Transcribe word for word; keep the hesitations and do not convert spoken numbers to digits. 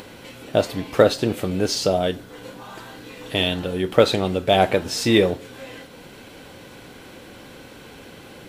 has to be pressed in from this side, and uh, you're pressing on the back of the seal.